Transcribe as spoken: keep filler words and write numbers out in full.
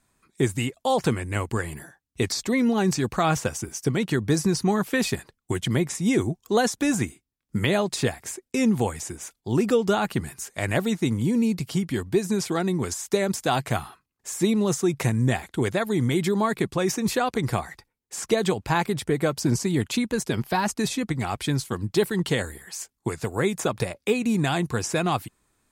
is the ultimate no-brainer. It streamlines your processes to make your business more efficient, which makes you less busy. Mail checks, invoices, legal documents, and everything you need to keep your business running with Stamps dot com. Seamlessly connect with every major marketplace and shopping cart. Schedule package pickups and see your cheapest and fastest shipping options from different carriers with rates up to eighty-nine percent off.